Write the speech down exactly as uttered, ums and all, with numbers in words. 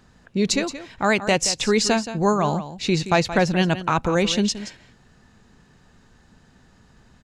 You too? You too? All right, All right that's, that's Teresa, Teresa Wuerl. She's, She's Vice President, President of Operations. Operations.